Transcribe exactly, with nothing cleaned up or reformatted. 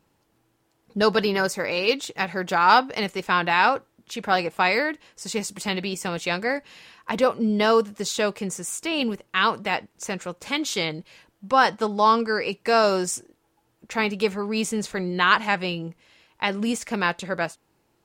nobody knows her age at her job. And if they found out, she'd probably get fired. So she has to pretend to be so much younger. I don't know that the show can sustain without that central tension. But the longer it goes, trying to give her reasons for not having at least come out to her best